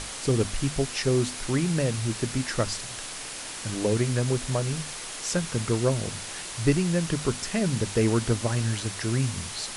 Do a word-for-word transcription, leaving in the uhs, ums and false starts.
So the people chose three men who could be trusted, and loading them with money, sent them to Rome, bidding them to pretend that they were diviners of dreams.